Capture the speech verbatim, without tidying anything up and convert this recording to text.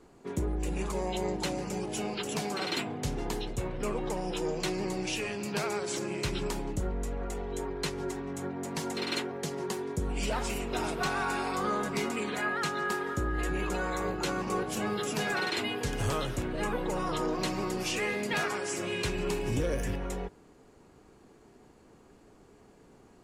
Èmi gangan mo tún tún ra lórúkọ òun ṣe ń dá sí i. Ìyá tí bàbá òbí mi là. Èmi gangan mo tún tún ra lórúkọ òun ṣe ń dá sí i.